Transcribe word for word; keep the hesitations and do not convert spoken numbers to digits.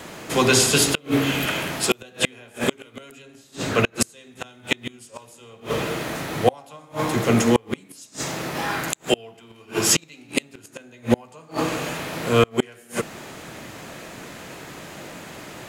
for the system so that you have good emergence, but at the same time can use also water to control weeds or do seeding into standing water. Uh, we have